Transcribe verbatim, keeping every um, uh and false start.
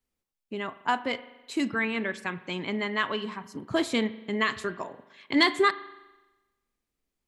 you know, up at two grand or something. And then that way you have some cushion and that's your goal. And that's not